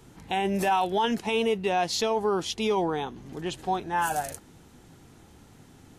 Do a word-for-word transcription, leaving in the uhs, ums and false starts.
and uh, one painted uh, silver steel rim. We're just pointing out at it.